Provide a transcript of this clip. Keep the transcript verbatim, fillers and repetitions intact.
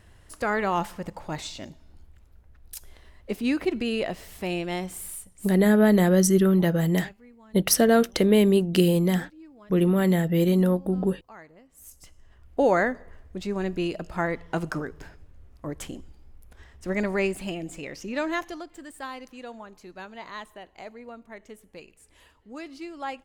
Start off with a question. If you could be a famous nga n'abaana abazirunda bana ne tusalawo tuteme emigga ena buli mwana abeere n'ogugwe. Or would you want to be a part of a group or a team? So we're going to raise hands here. So you don't have to look to the side if you don't want to, but I'm going to ask that everyone participates. Would you like